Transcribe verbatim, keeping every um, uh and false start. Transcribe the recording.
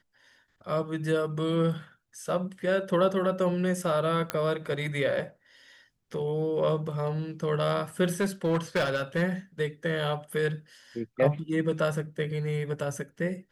अब जब सब क्या, थोड़ा थोड़ा तो हमने सारा कवर कर ही दिया है। तो अब हम थोड़ा फिर से स्पोर्ट्स पे आ जाते हैं, देखते हैं आप फिर ठीक है। आप ये बता सकते कि नहीं बता सकते।